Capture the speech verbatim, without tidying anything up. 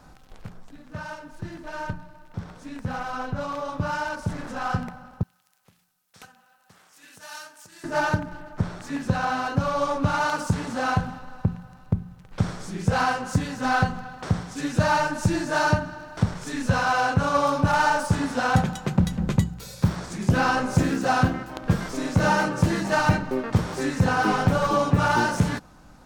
Suzanne, Suzanne, Suzanne, oh ma Suzanne. Suzanne, Suzanne, Suzanne, oh ma Suzanne. Suzanne, Suzanne, Suzanne, Suzanne, Suzanne, oh ma Suzanne. Suzanne, Suzanne, Suzanne, Suzanne, Suzanne, oh ma Suzanne.